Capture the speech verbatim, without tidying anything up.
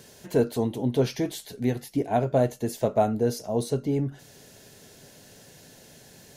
Und unterstützt wird die Arbeit des Verbandes außerdem